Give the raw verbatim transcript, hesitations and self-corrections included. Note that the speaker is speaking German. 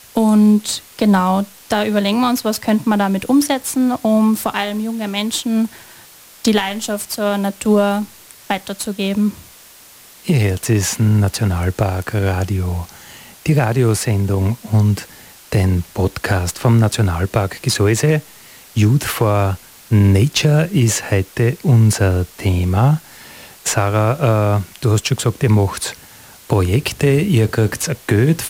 Und genau, da überlegen wir uns, was könnte man damit umsetzen, um vor allem junge Menschen die Leidenschaft zur Natur weiterzugeben. Ihr hört es Nationalpark Radio, die Radiosendung und den Podcast vom Nationalpark Gesäuse. Youth for Nature ist heute unser Thema. Sarah, äh, du hast schon gesagt, ihr macht Projekte, ihr kriegt Geld